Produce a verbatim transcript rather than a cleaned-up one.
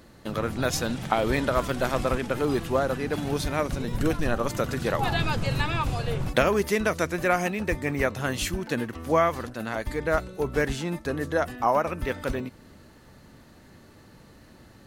غرد نسن عاوين دغفن ده هذا دغوي توار غير موسن هذا الجوتني رغستا تجرا دغويتين دغتا تجرا هنين دغن يضهن شو تن البوافر تن هكذا اوبرجين تن دا اوارغ دقدني